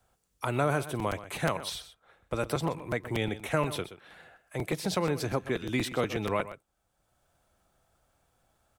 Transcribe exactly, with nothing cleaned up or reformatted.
I know how to do my accounts, but that does not make me an accountant. And getting someone in to help you at least guide you in the right